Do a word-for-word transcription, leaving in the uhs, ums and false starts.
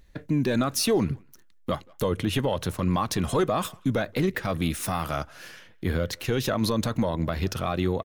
Deppen der Nation. Ja, deutliche Worte von Martin Heubach über L K W-Fahrer. Ihr hört Kirche am Sonntagmorgen bei Hitradio